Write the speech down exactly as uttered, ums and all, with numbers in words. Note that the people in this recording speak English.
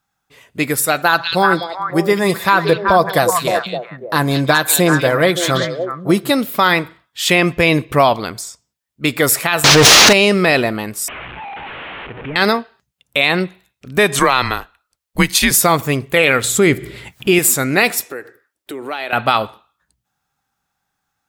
Because at that point, we didn't have the podcast yet. And in that same direction, we can find Champagne Problems, because it has the same elements, the piano and the drama, which is something Taylor Swift is an expert to write about.